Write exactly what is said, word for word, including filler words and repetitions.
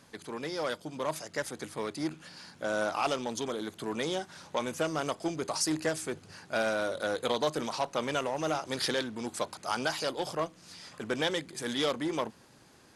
الإلكترونية ويقوم برفع كافة الفواتير على المنظومة الإلكترونية، ومن ثم نقوم بتحصيل كافة إيرادات المحطة من العملاء من خلال البنوك فقط. عن الناحية الأخرى البرنامج الاي ار بي